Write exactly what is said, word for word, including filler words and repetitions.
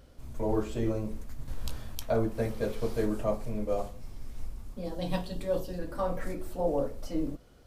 floor, ceiling. I would think that's what they were talking about. Yeah, they have to drill through the concrete floor to